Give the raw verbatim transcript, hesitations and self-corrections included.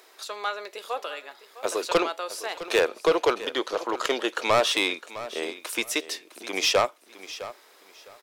עכשיו מה זה מתיחות רגע? עכשיו מה אתה עושה? כן, קודם כל בדיוק, אנחנו לוקחים רקמה שהיא קפיצית, גמישה,